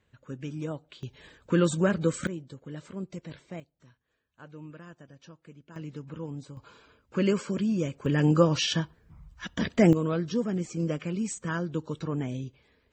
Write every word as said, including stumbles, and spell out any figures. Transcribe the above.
Quei begli occhi, quello sguardo freddo, quella fronte perfetta, adombrata da ciocche di pallido bronzo, quell'euforia e quell'angoscia appartengono al giovane sindacalista Aldo Cotronei,